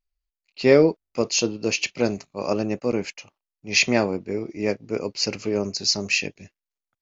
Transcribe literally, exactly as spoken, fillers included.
Kieł podszedł dość prędko, ale nie porywczo. Nieśmiały był i jakby obserwujący sam siebie.